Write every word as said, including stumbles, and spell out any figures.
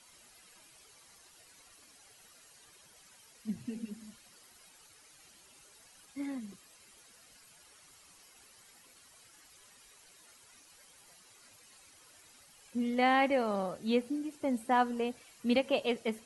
Claro, y es indispensable. Mira que es, es